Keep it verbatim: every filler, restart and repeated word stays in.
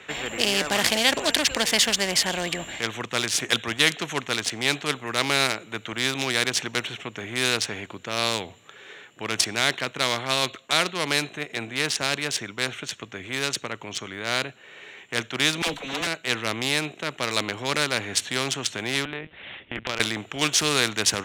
eh, para generar otros procesos de desarrollo. El, el proyecto Fortalecimiento del Programa de Turismo y Áreas Silvestres Protegidas, ejecutado por el SINAC, ha trabajado arduamente en diez áreas silvestres protegidas para consolidar el turismo como una herramienta para la mejora de la gestión sostenible y para el impulso del desarrollo